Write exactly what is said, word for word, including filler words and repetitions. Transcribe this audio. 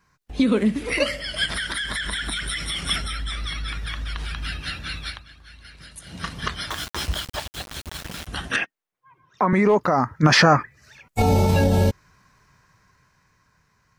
有人。अमीरों का नशा।